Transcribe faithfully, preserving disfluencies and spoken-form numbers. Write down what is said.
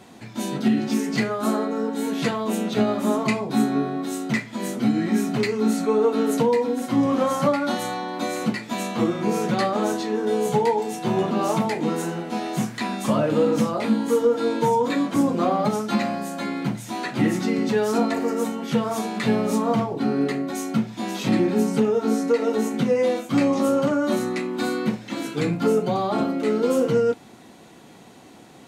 Gece canım şancalı, yıldız göz doldurar, ömür bozduralı, kaybolandım orduna. Gece canım şancalı, şirin sözden yıkılır, ıntım artır.